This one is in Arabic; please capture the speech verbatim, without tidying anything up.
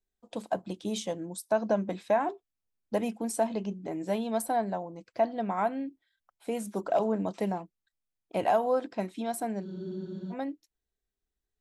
نحطه في ابلكيشن مستخدم بالفعل، ده بيكون سهل جدا. زي مثلا لو نتكلم عن فيسبوك أول ما طلع، الأول كان في مثلا الكومنت